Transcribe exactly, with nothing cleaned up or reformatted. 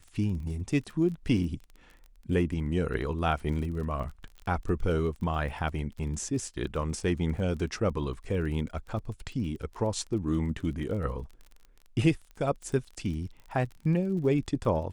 convenient it would be," Lady Muriel laughingly remarked, apropos of my having insisted on saving her the trouble of carrying a cup of tea across the room to the Earl. "If cups of tea had no weight at all,